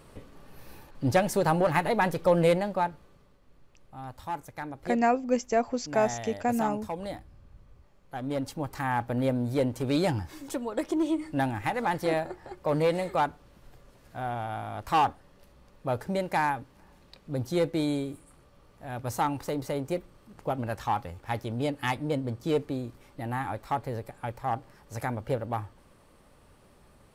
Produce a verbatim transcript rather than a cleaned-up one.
Канал в гостях у сказки, канал. Tại miền chimo thà và niềm yên thì ví rằng chimo đó cái này nâng hai đứa bạn chia còn nên nên còn thọt bởi cái miền cả bên chia pi và xong xem xem tiết quạt mình là thọt đấy phải chỉ miền ai miền bên chia pi nhà na ở thọt thì ở thọt sẽ làm một phim là bao